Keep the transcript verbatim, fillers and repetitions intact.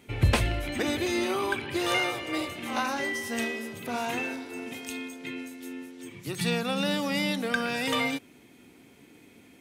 Baby, you give me ice and fire. You're chilling when the rain.